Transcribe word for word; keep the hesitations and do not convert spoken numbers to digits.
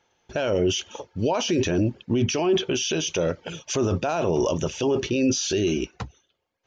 Paris, Washington rejoined her sister for the Battle of the Philippine Sea.